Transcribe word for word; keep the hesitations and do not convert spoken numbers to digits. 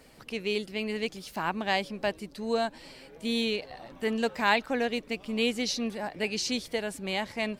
gewählt wegen der wirklich farbenreichen Partitur, die den Lokalkolorit der chinesischen, der Geschichte, das Märchen